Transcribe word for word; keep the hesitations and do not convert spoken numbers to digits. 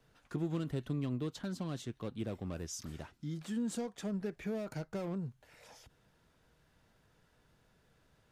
그 부분은 대통령도 찬성하실 것이라고 말했습니다. 이준석 전 대표와 가까운